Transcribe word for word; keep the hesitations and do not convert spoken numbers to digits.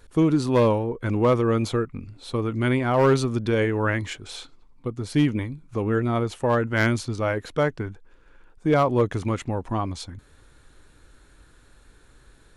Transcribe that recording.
Food is low and weather uncertain, so that many hours of the day were anxious. But this evening, though we are not as far advanced as I expected, the outlook is much more promising.